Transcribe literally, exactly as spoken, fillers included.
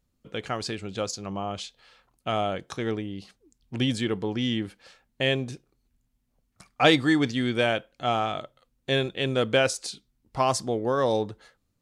the conversation with Justin Amash uh, clearly leads you to believe. And I agree with you that uh, in in the best possible world,